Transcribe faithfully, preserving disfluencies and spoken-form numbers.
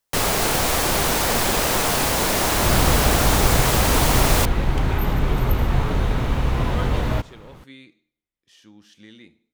של אופי שהוא שלילי.